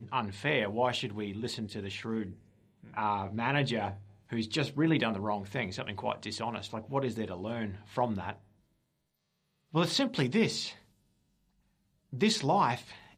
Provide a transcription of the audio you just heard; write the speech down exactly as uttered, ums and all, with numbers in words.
unfair. Why should we listen to the shrewd uh, manager who's just really done the wrong thing, something quite dishonest? Like, what is there to learn from that? Well, it's simply this. This life